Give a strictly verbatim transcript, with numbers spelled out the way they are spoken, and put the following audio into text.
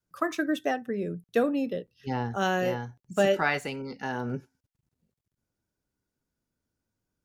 corn sugar is bad for you. Don't eat it. Yeah. Uh, yeah. But, Surprising. Um,